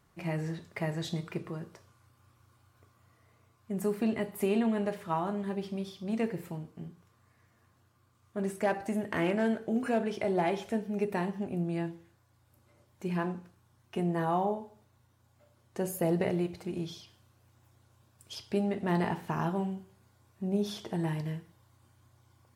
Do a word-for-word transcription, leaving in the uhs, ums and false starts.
Kaiserschnittgeburt. In so vielen Erzählungen der Frauen habe ich mich wiedergefunden. Und es gab diesen einen unglaublich erleichternden Gedanken in mir. Die haben genau dasselbe erlebt wie ich. Ich bin mit meiner Erfahrung nicht alleine.